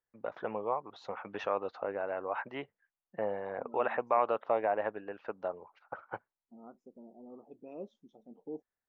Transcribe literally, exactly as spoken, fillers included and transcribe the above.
بأفلام الرعب، بس ما باحبش أقعد أتفرّج عليها لوحدي، آآ ولا أنا أحب عكسك. أقعد أتفرّج عليها بالليل في الضلمة. أنا عكسك، أنا أنا ما باحبهاش مش عشان خوف